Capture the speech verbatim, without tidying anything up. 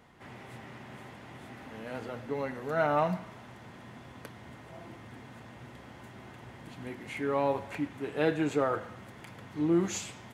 And as I'm going around, just making sure all the, the edges are loose.